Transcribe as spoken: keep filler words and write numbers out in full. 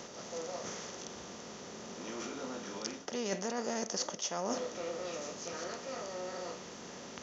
привет дорогая ты скучала